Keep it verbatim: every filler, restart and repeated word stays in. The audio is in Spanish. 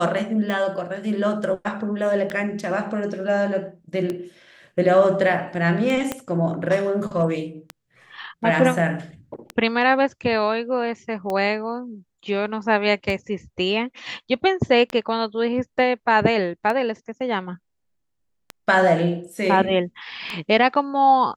corres de un lado, corres del otro, vas por un lado de la cancha, vas por otro lado de la, del- de la otra. Para mí es como re buen hobby Ay, para pero hacer. primera vez que oigo ese juego, yo no sabía que existía. Yo pensé que cuando tú dijiste padel, padel es que se llama, Padel, sí. padel, era como